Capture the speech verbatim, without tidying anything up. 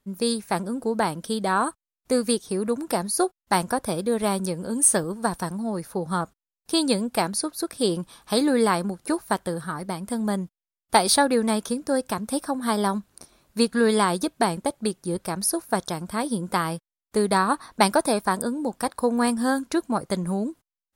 hành vi, phản ứng của bạn khi đó. Từ việc hiểu đúng cảm xúc, bạn có thể đưa ra những ứng xử và phản hồi phù hợp. Khi những cảm xúc xuất hiện, hãy lùi lại một chút và tự hỏi bản thân mình. Tại sao điều này khiến tôi cảm thấy không hài lòng? Việc lùi lại giúp bạn tách biệt giữa cảm xúc và trạng thái hiện tại. Từ đó, bạn có thể phản ứng một cách khôn ngoan hơn trước mọi tình huống.